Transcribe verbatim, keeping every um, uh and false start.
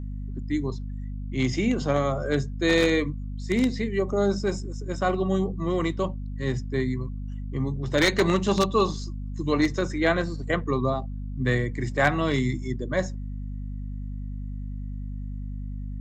objetivos. Y sí, o sea, este, sí, sí, yo creo que es, es, es algo muy, muy bonito, este, y, y me gustaría que muchos otros futbolistas siguieran esos ejemplos, ¿verdad? De Cristiano y, y de Messi.